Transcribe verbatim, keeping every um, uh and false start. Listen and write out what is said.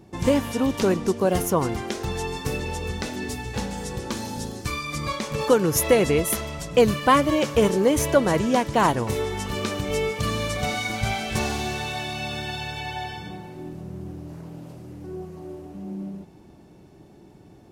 Dé fruto en tu corazón. Con ustedes, el Padre Ernesto María Caro.